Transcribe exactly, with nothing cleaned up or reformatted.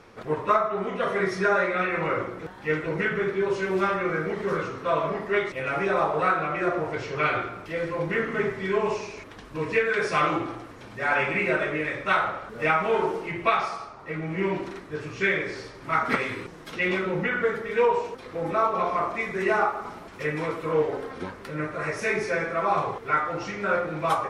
Por tanto, mucha felicidad en el año nuevo. Que el dos mil veintidós sea un año de muchos resultados, de mucho éxito en la vida laboral, en la vida profesional. Que el dos mil veintidós nos llene de salud, de alegría, de bienestar, de amor y paz en unión de sus seres más queridos. Que en el dos mil veintidós pongamos a partir de ya en, nuestro, en nuestras esencias de trabajo la consigna de combate